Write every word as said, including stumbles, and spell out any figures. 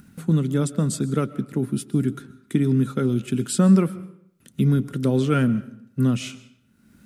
Фон радиостанции «Град Петров» историк Кирилл Михайлович Александров. И мы продолжаем наш